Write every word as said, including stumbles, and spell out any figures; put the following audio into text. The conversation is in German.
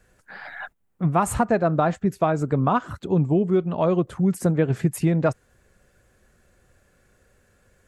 Was hat er dann beispielsweise gemacht und wo würden eure Tools dann verifizieren, dass